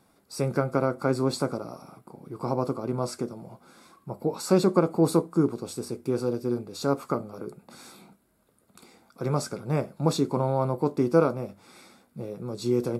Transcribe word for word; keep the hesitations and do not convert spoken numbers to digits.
戦艦から改造したからこう横幅とかありますけども、まあ、最初から高速空母として設計されてるんでシャープ感があるありますからね、もしこのまま残っていたらね、えーまあ、自衛隊